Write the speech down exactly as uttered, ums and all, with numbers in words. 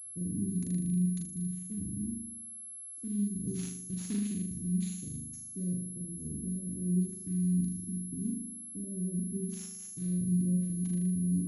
that we recognize as sin. Sin is a social construct built by whatever we find happy, whatever boosts our endorphins, whatever